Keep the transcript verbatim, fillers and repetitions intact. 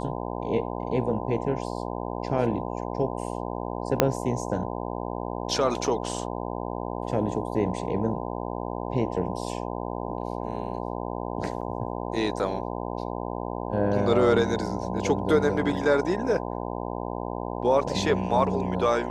Evan Peters, Charlie Cox, Sebastian Stan. Charlie Cox. Charlie Cox değilmiş. Evan Peters. Hmm. İyi tamam. Ee, Bunları öğreniriz. Çok da önemli bilgiler değil de. Bu artık şey Marvel müdavim